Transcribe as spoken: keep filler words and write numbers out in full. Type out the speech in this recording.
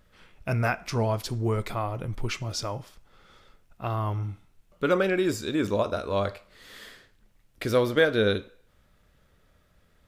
and that drive to work hard and push myself. Um, but I mean, it is, it is like that. Like, cause I was about to,